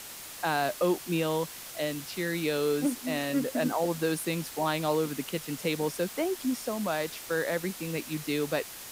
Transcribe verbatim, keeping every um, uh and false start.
uh, oatmeal and Cheerios and and all of those things flying all over the kitchen table. So thank you so much for everything that you do. But